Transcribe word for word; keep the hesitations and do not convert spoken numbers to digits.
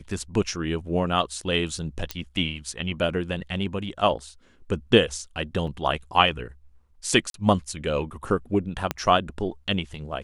this butchery of worn-out slaves and petty thieves any better than anybody else, but this I don't like either. Six months ago, Gurkirk wouldn't have tried to pull anything like